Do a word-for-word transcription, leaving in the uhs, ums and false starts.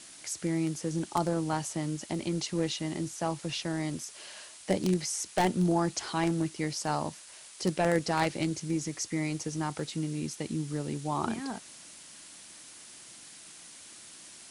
experiences and other lessons and intuition and self-assurance, that you've spent more time with yourself to better dive into these experiences and opportunities that you really want. Yeah.